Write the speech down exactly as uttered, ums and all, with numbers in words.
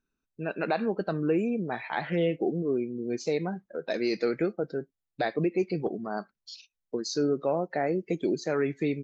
nó, nó đánh vô cái tâm lý mà hả hê của người người xem á. Tại vì từ trước tôi, bà có biết cái cái vụ mà hồi xưa có cái cái chuỗi series phim